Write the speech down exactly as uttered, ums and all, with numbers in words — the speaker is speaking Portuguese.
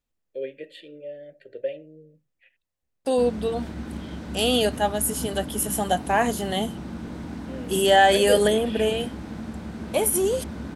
Oi, gatinha, tudo bem? Tudo. Hein, eu tava assistindo aqui Sessão da Tarde, né? Hum, E aí ainda eu existe? lembrei. Existe.